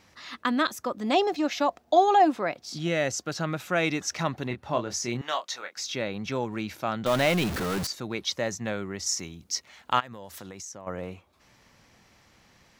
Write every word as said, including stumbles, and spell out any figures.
And that's got the name of your shop all over it. Yes, but I'm afraid it's company policy not to exchange or refund on any goods for which there's no receipt. I'm awfully sorry.